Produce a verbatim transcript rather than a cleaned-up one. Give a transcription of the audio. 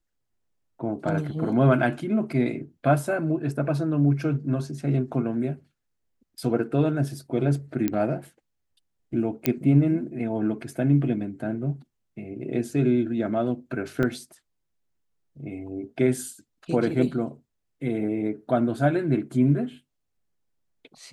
como para que Ujú. promuevan. Aquí lo que pasa, mu- está pasando mucho, no sé si hay en Colombia, sobre todo en las escuelas privadas, lo que tienen eh, o lo que están implementando eh, es el llamado Pre-First, eh, que es, ¿Qué por quiere? ejemplo, eh, cuando salen del kinder,